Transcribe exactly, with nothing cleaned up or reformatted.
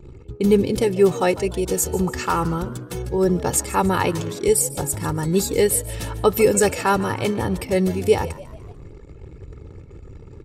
In dem Interview heute geht es um Karma und was Karma eigentlich ist, was Karma nicht ist, ob wir unser Karma ändern können, wie wir